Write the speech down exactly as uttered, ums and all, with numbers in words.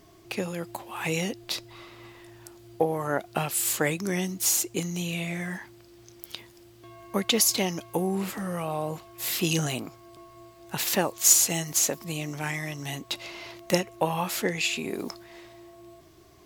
Killer quiet, or a fragrance in the air, or just an overall feeling, a felt sense of the environment that offers you